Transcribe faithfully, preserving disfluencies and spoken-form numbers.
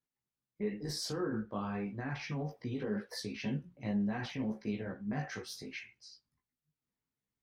It is served by National Theatre Station and National Theatre Metro stations.